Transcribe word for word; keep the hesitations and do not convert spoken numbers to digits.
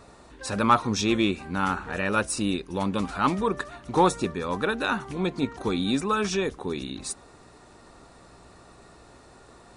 Sada mahom živi na relaciji London-Hamburg, gost je Beograda, umetnik koji izlaže, koji